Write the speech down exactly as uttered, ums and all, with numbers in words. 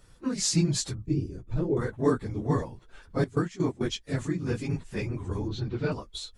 There seems to be a power at work in the world, by virtue of which every living thing grows and develops.